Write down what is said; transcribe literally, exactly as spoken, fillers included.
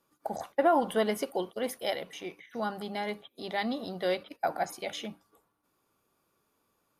გვხვდება უძველესი კულტურის კერებში: შუამდინარეთი, ირანი, ინდოეთი, კავკასიაში.